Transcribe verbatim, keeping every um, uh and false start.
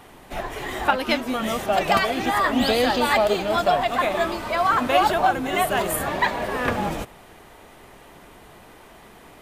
Fala que é vídeo. Um beijo para os meus sites. Okay. Um beijo para os meus sites.